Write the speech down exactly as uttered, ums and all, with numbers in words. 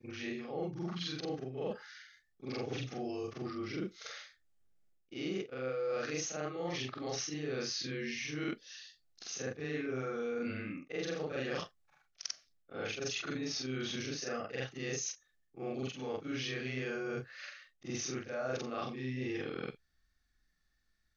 Donc j'ai vraiment beaucoup plus de temps pour moi, donc j'en profite pour, pour jouer au jeu. Et euh, récemment j'ai commencé euh, ce jeu qui s'appelle euh, Age of Empires. Euh, je sais pas si tu connais ce, ce jeu, c'est un R T S, où en gros tu dois un peu gérer euh, tes soldats, ton armée, et, euh,